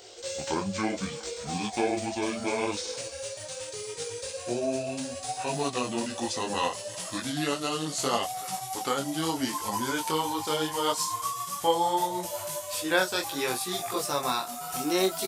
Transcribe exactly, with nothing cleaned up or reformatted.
お誕生日おめでとうございます。おー、浜田のり子様、フリーアナウンサー、お誕生日おめでとうございます。ほーん、白崎義彦様、エヌエイチ